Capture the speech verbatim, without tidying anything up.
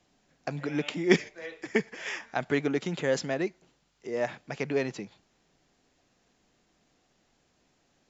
I'm good looking. I'm pretty good looking, charismatic. Yeah, I can do anything.